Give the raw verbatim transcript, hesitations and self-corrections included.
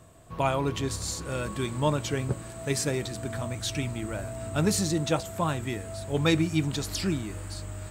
Biologists uh, doing monitoring, they say it has become extremely rare. And this is in just five years, or maybe even just three years.